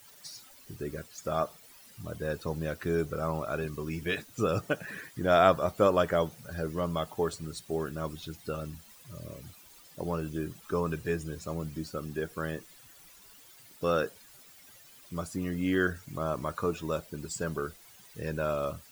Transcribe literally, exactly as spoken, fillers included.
They got to stop. My dad told me I could, but I don't. I didn't believe it. So, you know, I, I felt like I had run my course in the sport, and I was just done. Um, I wanted to go into business. I wanted to do something different. But my senior year, my, my coach left in December, and uh,